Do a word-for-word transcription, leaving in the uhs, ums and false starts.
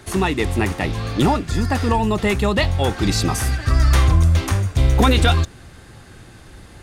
住まいでつなぎたい日本住宅ローンの提供でお送りします。こんにちは。